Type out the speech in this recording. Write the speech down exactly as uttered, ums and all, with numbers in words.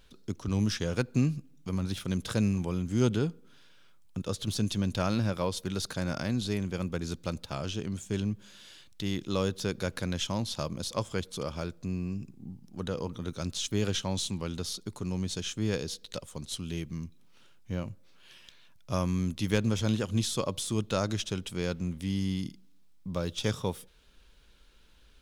ökonomisch ja retten, wenn man sich von ihm trennen wollen würde. Und aus dem Sentimentalen heraus will das keiner einsehen, während bei dieser Plantage im Film die Leute gar keine Chance haben, es aufrechtzuerhalten oder, oder ganz schwere Chancen, weil das ökonomisch sehr schwer ist, davon zu leben. Ja. Ähm, die werden wahrscheinlich auch nicht so absurd dargestellt werden wie bei Tschechow.